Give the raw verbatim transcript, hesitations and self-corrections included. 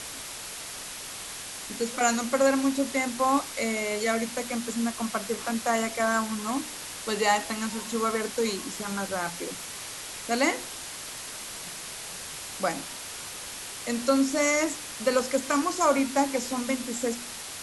Entonces, para no perder mucho tiempo, eh, ya ahorita que empiecen a compartir pantalla cada uno, pues ya tengan su archivo abierto y, y sea más rápido. ¿Sale? Bueno, entonces, de los que estamos ahorita, que son veintiséis